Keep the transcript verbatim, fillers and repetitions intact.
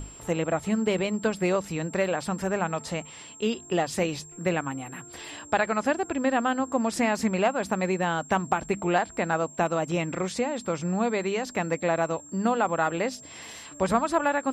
celebración de eventos de ocio entre las once de la noche y las seis de la mañana. Para conocer de primera mano cómo se ha asimilado esta medida tan particular que han adoptado allí en Rusia, estos nueve días que han declarado no laborables, pues vamos a hablar a